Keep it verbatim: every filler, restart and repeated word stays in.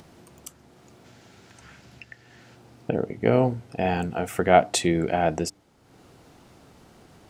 There we go, and I forgot to add this.